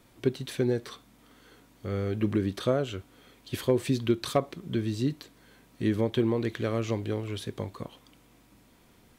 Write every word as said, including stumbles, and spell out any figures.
petite fenêtre euh, double vitrage qui fera office de trappe de visite et éventuellement d'éclairage ambiant, je ne sais pas encore.